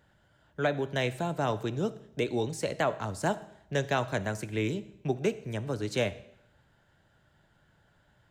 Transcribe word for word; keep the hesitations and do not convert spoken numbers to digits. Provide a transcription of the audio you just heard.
Loại bột này pha vào với nước để uống sẽ tạo ảo giác, nâng cao khả năng sinh lý, mục đích nhắm vào giới trẻ.